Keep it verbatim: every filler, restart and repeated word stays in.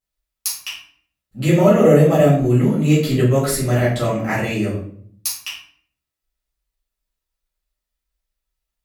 Gima oluorore marambulu nie kind boksi maratong' ariyo.